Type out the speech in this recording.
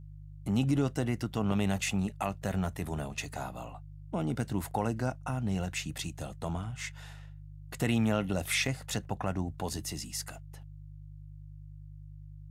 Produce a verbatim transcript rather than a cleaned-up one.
Nikdo tedy tuto nominační alternativu neočekával. Ani Petrův kolega a nejlepší přítel Tomáš, který měl dle všech předpokladů pozici získat.